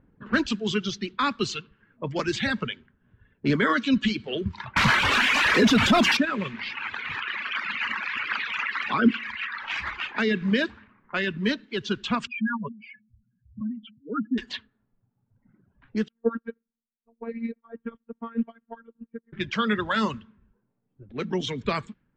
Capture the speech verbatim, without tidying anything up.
Principles are just the opposite of what is happening. The American people, it's a tough challenge. I'm, I admit, I admit it's a tough challenge, but it's worth it. It's worth it the way I justify bipartisanship. You can turn it around. Liberals will stop